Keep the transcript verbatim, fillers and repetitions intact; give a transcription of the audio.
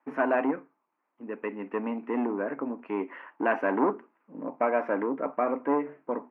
un salario, independientemente del lugar, como que la salud, uno paga salud aparte por